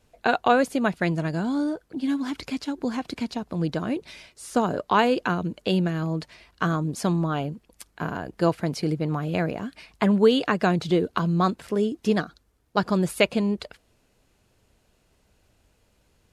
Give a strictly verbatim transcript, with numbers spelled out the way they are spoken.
I always see my friends and I go, oh, you know, we'll have to catch up, we'll have to catch up, and we don't. So I um, emailed um, some of my uh, girlfriends who live in my area, and we are going to do a monthly dinner, like on the second